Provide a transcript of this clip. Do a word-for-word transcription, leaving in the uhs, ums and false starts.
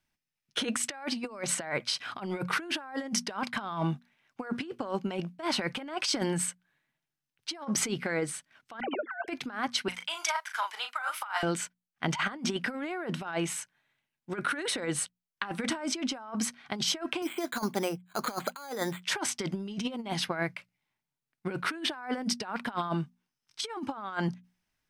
Kickstart your search on recruit ireland dot com, where people make better connections. Job seekers, find a perfect match with in-depth company profiles and handy career advice. Recruiters, advertise your jobs and showcase your company across Ireland's trusted media network. recruit ireland dot com. Jump on!